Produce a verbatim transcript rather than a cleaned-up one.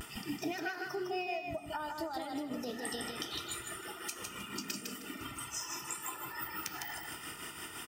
इतने आँखों में तुम्हारा दूर देख देख